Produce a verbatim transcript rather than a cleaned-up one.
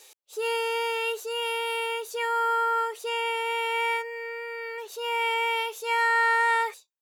谢谢修仙，谢谢。